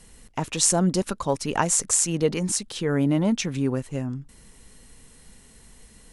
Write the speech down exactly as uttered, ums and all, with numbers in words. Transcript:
After some difficulty, I succeeded in securing an interview with him.